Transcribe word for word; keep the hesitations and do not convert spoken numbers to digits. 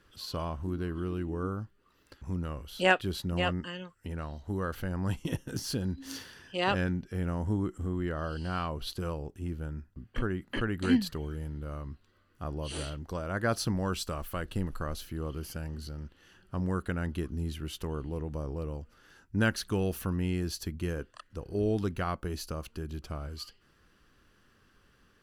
saw who they really were, who knows? Yep. Just knowing, yep, I know. you know, who our family is and, yep. and, you know, who, who we are now still even pretty, pretty great story. And, um, I love that. I'm glad I got some more stuff. I came across a few other things and I'm working on getting these restored little by little. Next goal for me is to get the old Agape stuff digitized.